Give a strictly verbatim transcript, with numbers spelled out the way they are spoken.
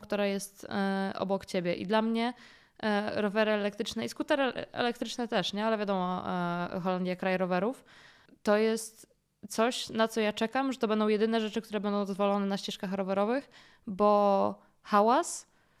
która jest e, obok ciebie. I dla mnie e, rowery elektryczne i skutery elektryczne też, nie? Ale wiadomo, e, Holandia kraj rowerów, to jest coś, na co ja czekam, że to będą jedyne rzeczy, które będą dozwolone na ścieżkach rowerowych, bo hałas